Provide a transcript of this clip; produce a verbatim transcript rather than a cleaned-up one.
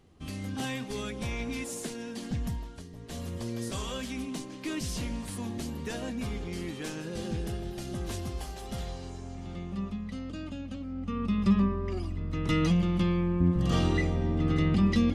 爱我一次，做一个幸福的女人。